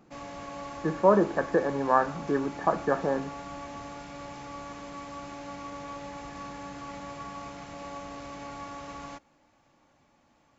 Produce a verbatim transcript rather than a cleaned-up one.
Before they captured anyone, they would touch your hand.